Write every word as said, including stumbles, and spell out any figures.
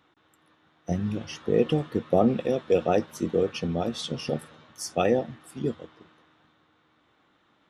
Ein Jahr später gewann er bereits die Deutsche Meisterschaft im Zweier- und Viererbob.